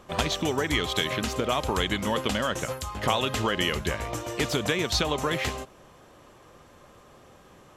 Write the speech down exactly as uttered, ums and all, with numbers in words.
High school radio stations that operate in North America. College Radio Day. It's a day of celebration.